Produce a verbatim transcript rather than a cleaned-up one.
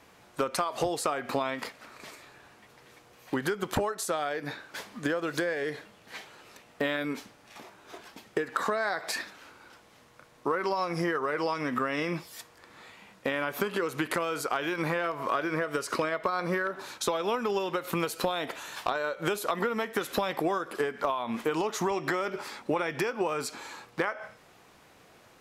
the top hole side plank. We did the port side the other day, and it cracked right along here, right along the grain. And I think it was because I didn't have I didn't have this clamp on here. So I learned a little bit from this plank. I, uh, this I'm going to make this plank work. It um, it looks real good. What I did was that